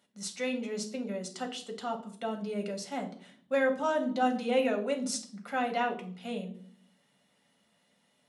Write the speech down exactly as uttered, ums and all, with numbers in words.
The stranger's fingers touched the top of Don Diego's head, whereupon Don Diego winced and cried out in pain.